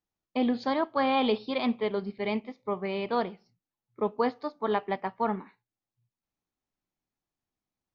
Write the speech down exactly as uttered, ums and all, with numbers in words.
El usuario puede elegir entre los diferentes proveedores propuestos por la plataforma.